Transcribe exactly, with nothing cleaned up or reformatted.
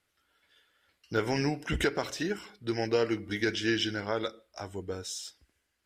N'avons-nous plus qu'à partir? demanda le brigadier général à voix basse.